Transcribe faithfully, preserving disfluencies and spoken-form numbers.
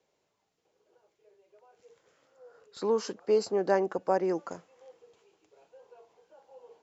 слушать песню данька парилка